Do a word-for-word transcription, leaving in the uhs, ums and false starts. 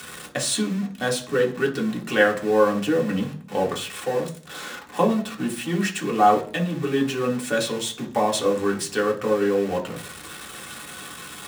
As soon as Great Britain declared war on Germany, August fourth, Holland refused to allow any belligerent vessels to pass over its territorial water.